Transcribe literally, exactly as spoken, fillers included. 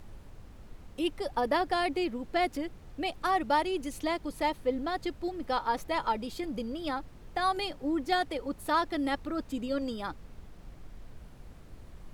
इक अदाकार दे रूपै च, में हर बारी जिसलै कुसै फिल्मा च भूमिका आस्तै आडीशन दिन्नी आं तां में ऊर्जा ते उत्साह कन्नै भरोची दी होन्नी आं।